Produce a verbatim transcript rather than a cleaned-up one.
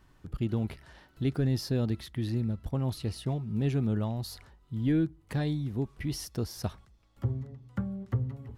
Je prie donc les connaisseurs d'excuser ma prononciation, mais je me lance. Ye kai vo puistosa.